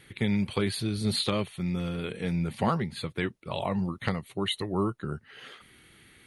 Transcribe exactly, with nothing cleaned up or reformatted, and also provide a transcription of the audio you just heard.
chicken places and stuff, and the and the farming stuff, they a lot of them were kind of forced to work, or